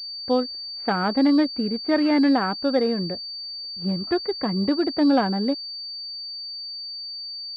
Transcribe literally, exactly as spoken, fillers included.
ഇപ്പോൾ സാധനങ്ങൾ തിരിച്ചറിയാനുള്ള ആപ്പ് വരെയുണ്ട്. എന്തൊക്കെ കണ്ടുപിടുത്തങ്ങളാണല്ലേ!